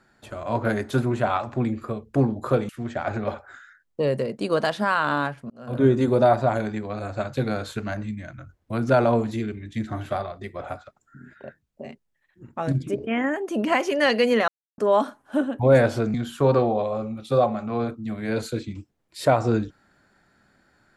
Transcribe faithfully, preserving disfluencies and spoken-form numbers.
就 OK，蜘蛛侠、布林克、布鲁克林蜘蛛侠是吧？对对，帝国大厦啊什么哦，的。对，帝国大厦还有帝国大厦，这个是蛮经典的。我是在老友记里面经常刷到帝国大厦。对对，好，今嗯，天挺开心的，跟你聊多。我也是，你说的我知道蛮多纽约的事情，下次